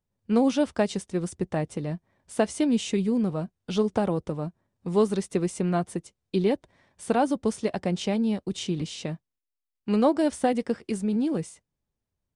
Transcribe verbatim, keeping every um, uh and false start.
но уже в качестве воспитателя, совсем еще юного, желторотого, в возрасте восемнадцати лет, сразу после окончания училища. Многое в садиках изменилось.